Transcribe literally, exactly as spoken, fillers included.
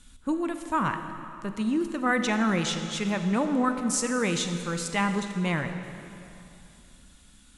Who would have thought that the youth of our generation should have no more consideration for established merit?